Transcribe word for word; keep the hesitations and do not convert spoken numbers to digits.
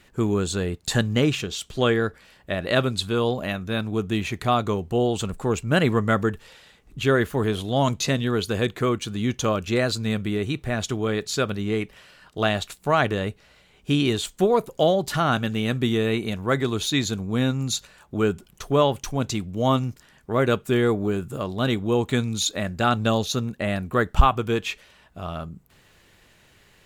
who was a tenacious player at Evansville and then with the Chicago Bulls. And, of course, many remembered Jerry for his long tenure as the head coach of the Utah Jazz in the N B A. He passed away at seventy-eight last Friday. He is fourth all-time in the N B A in regular season wins with twelve twenty-one, right up there with uh, Lenny Wilkens and Don Nelson and Greg Popovich. Um,